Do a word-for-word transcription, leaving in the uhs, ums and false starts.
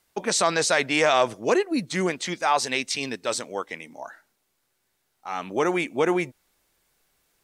focus on this idea of what did we do in two thousand eighteen that doesn't work anymore? Um, what do we, what do we